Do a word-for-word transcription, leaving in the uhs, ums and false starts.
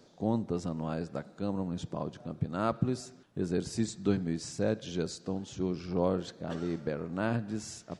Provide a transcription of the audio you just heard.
contas anuais da Câmara Municipal de Campinápolis, exercício dois mil e sete, gestão do senhor Jorge Calei Bernardes,